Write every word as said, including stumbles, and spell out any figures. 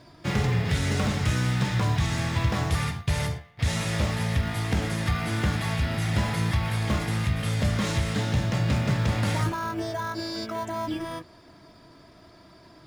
たまにはいいこと言う。